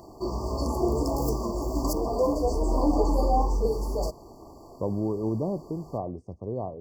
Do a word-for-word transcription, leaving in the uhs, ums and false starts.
طب وده تنفع لسفرية